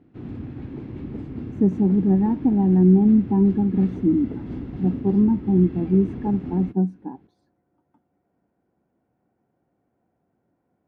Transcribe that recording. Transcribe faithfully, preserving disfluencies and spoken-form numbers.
S'assegurarà que l'element tanca el recinte, de forma que impedisca el pas dels caps.